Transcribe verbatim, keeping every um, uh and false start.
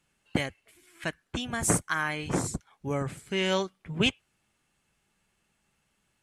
that Fatima's eyes were filled with